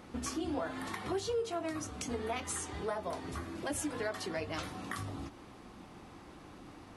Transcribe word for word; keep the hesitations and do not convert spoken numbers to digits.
Teamwork, pushing each other to the next level. Let's see what they're up to right now.